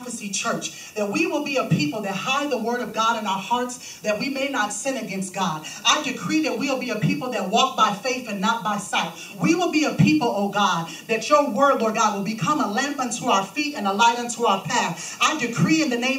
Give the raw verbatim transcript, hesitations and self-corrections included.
Prophecy Church, that we will be a people that hide the word of God in our hearts, that we may not sin against God. I decree that we'll be a people that walk by faith and not by sight. We will be a people, oh God, that your word, Lord God, will become a lamp unto our feet and a light unto our path. I decree in the name